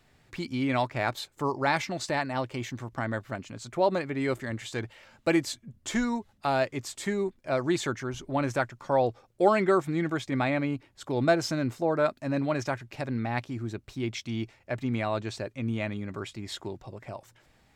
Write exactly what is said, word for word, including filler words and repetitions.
P E in all caps, for rational statin allocation for primary prevention. It's a twelve-minute video if you're interested, but it's two uh, it's two uh, researchers. One is Doctor Carl Oringer from the University of Miami School of Medicine in Florida, and then one is Doctor Kevin Mackey, who's a P H D epidemiologist at Indiana University School of Public Health.